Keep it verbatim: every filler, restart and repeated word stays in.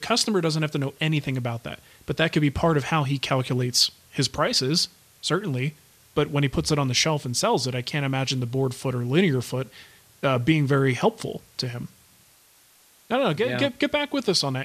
customer doesn't have to know anything about that, but that could be part of how he calculates his prices, certainly. But when he puts it on the shelf and sells it, I can't imagine the board foot or linear foot uh, being very helpful to him. I don't know. Get, yeah. get, get back with us on that.